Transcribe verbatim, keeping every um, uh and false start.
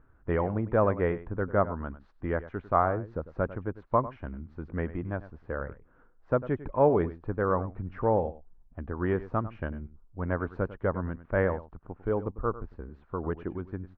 They only delegate to their governments the exercise of such of its functions as may be necessary, subject always to their own control, and to reassumption whenever such government fails to fulfill the purposes for which it was instituted.